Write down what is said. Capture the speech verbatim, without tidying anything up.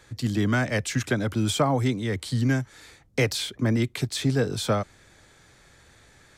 dilemma, at Tyskland er blevet så afhængig af Kina, at man ikke kan tillade sig